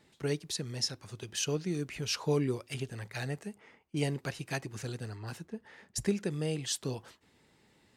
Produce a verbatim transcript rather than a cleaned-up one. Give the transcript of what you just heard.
προέκυψε μέσα από αυτό το επεισόδιο ή όποιο σχόλιο έχετε να κάνετε ή αν υπάρχει κάτι που θέλετε να μάθετε, στείλτε mail στο